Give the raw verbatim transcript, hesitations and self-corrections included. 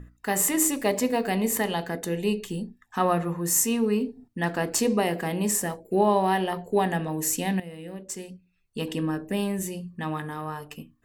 Kasisi katika kanisa la Katoliki hawaruhusiwi na katiba ya kanisa kuoa wala kuwa na mahusiano yoyote ya kimapenzi na wanawake.